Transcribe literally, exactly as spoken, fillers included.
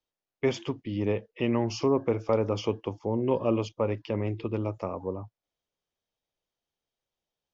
Per stupire e non solo per fare da sottofondo allo sparecchiamento della tavola.